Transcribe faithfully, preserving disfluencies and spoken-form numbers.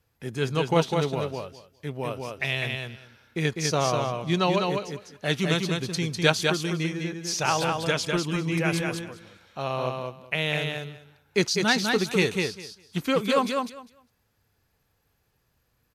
It, there's, no, there's question no question it was. It was. It was. And, and it's, it's uh, you know, you know what? It, as you as mentioned, you mentioned, the team, the team desperately needed it. Salah desperately needed it. Uh, and it's, it's nice, nice for the kids. For the kids. You feel, you feel, you feel